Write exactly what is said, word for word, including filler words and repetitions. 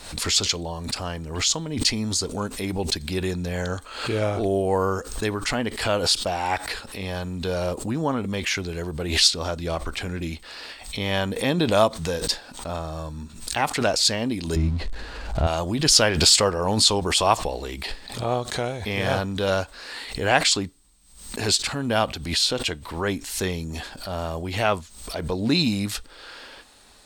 for such a long time. There were so many teams that weren't able to get in there, yeah. or they were trying to cut us back, and uh, we wanted to make sure that everybody still had the opportunity. And ended up that um, after that Sandy League, uh, we decided to start our own sober softball league. Okay. And yeah. uh, it actually has turned out to be such a great thing. Uh, we have, I believe,